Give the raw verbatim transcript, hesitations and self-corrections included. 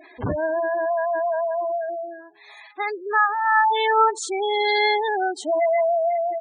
and my own children.